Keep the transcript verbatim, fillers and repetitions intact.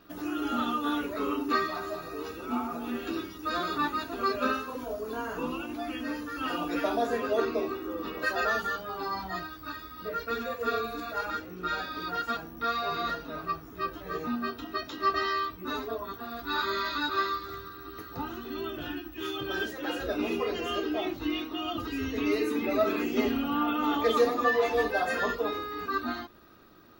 Aunque está más en corto, o sea, más. Depende de dónde está el lugar que vas a parece más el amor por el centro. Si te quieres y no lo bien. Que si no lo vemos las fotos.